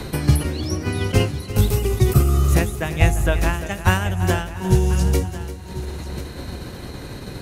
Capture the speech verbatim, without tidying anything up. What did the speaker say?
세상에서 가장 아름다운